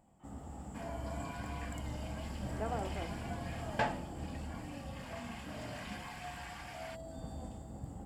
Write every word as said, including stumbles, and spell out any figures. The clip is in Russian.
Давай уже.